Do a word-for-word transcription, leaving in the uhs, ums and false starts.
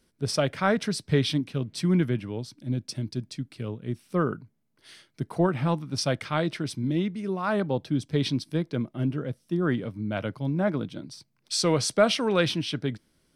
The psychiatrist patient killed two individuals and attempted to kill a third. The court held that the psychiatrist may be liable to his patient's victim under a theory of medical negligence. So a special relationship exists